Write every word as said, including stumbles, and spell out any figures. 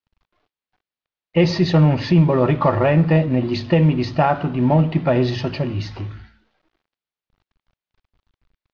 Essi sono un simbolo ricorrente negli stemmi di Stato di molti paesi socialisti.